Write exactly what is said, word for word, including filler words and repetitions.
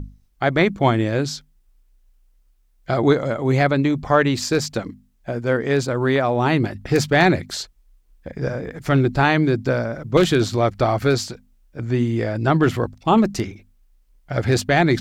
My main point is uh, we, uh, we have a new party system. Uh, there is a realignment. Hispanics, uh, from the time that uh, Bush has left office, the uh, numbers were plummeting of Hispanics